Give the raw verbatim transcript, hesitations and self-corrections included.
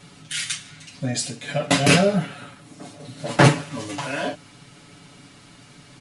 Place the cut there on the back.